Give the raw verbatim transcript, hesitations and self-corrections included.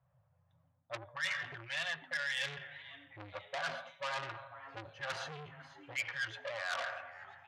a great humanitarian and the best friend that Jesse Sneakers had.